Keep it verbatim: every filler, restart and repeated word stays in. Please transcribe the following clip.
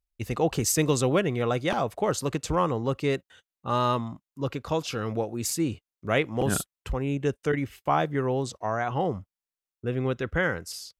You think, okay, singles are winning. You're like, yeah, of course. Look at Toronto. Look at um, look at culture and what we see, right? Most yeah. twenty to thirty-five year olds are at home living with their parents.